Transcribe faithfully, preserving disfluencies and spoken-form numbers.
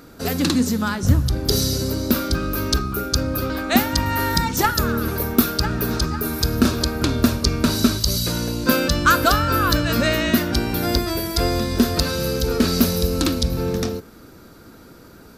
É difícil demais, viu? Eita! Adoro, bebê!